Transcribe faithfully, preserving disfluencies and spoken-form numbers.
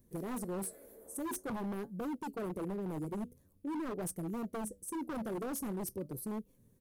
Querazgos, seis, Colima, veinte y cuarenta y nueve Nayarit, uno Aguascalientes, cincuenta y dos San Luis Potosí,